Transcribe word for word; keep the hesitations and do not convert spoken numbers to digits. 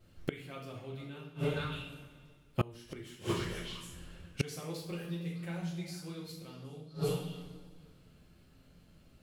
Prichádza hodina a už prišlo. Že sa rozprchnete každý svojou stranou